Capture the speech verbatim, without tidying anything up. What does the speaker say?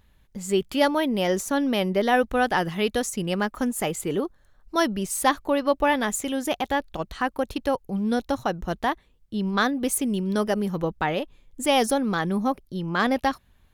যেতিয়া মই নেলছন মেণ্ডেলাৰ ওপৰত আধাৰিত চিনেমাখন চাইছিলো মই বিশ্বাস কৰিব পৰা নাছিলো যে এটা তথাকথিত উন্নত সভ্যতা ইমান বেছি নিম্নগামী হ'ব পাৰে যে এজন মানুহক ইমান এটা